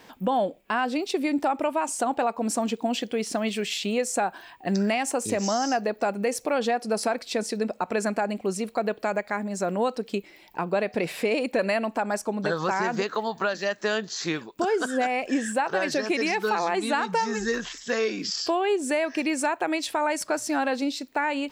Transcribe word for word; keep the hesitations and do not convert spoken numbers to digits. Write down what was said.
Bom, a gente viu então a aprovação pela Comissão de Constituição e Justiça nessa Isso. semana, deputada, desse projeto da senhora que tinha sido apresentado inclusive com a deputada Carmen Zanotto, que agora é prefeita, né? Não está mais como deputada. Para você ver como o projeto é antigo. Pois é, exatamente. Eu queria é de falar exatamente. dois mil e dezesseis. Pois é, eu queria exatamente falar isso com a senhora. A gente está aí